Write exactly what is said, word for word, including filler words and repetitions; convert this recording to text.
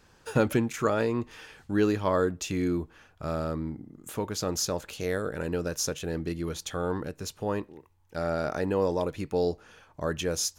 I've been trying really hard to um, focus on self-care, and I know that's such an ambiguous term at this point. Uh, I know a lot of people are just